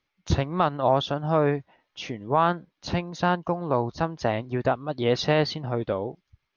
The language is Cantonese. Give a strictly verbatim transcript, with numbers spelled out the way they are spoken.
請問我想去荃灣青山公路深井要搭乜嘢車先去到